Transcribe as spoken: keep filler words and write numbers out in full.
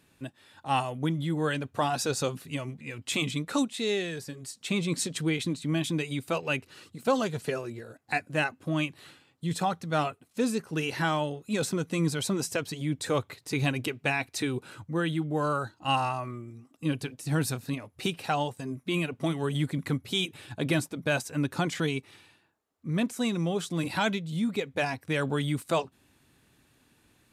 Uh, when you were in the process of, you know, you know, changing coaches and changing situations, you mentioned that you felt like you felt like a failure at that point. You talked about physically how, you know, some of the things or some of the steps that you took to kind of get back to where you were, um, you know, to, in terms of, you know, peak health and being at a point where you can compete against the best in the country. Mentally and emotionally, how did you get back there where you felt